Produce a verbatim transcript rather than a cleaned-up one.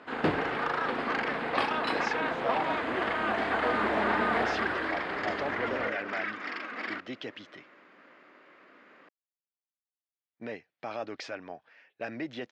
En Allemagne est décapité. Mais, paradoxalement, la médiatisation